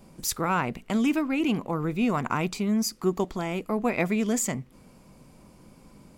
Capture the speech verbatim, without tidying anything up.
subscribe, and leave a rating or review on iTunes, Google Play, or wherever you listen.